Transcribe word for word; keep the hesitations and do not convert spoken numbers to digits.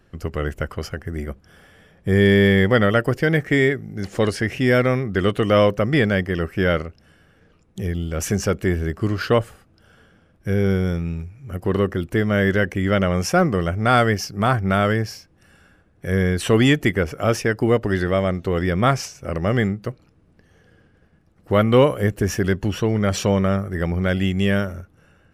Para estas cosas que digo. Eh, bueno, la cuestión es que forcejearon. Del otro lado también hay que elogiar eh, la sensatez de Khrushchev. Eh, me acuerdo que el tema era que iban avanzando las naves, más naves eh, soviéticas hacia Cuba porque llevaban todavía más armamento. Cuando este se le puso una zona, digamos una línea